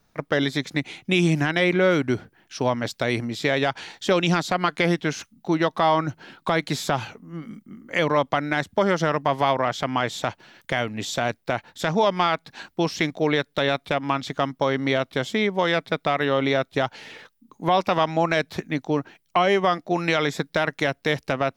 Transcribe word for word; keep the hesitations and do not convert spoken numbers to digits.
tarpeellisiksi, niin niihinhän ei löydy Suomesta ihmisiä. Ja se on ihan sama kehitys kuin joka on kaikissa Euroopan, näissä Pohjois-Euroopan vauraissa maissa käynnissä. Että sä huomaat bussinkuljettajat ja mansikanpoimijat ja siivoojat ja tarjoilijat ja valtavan monet niin kuin aivan kunnialliset tärkeät tehtävät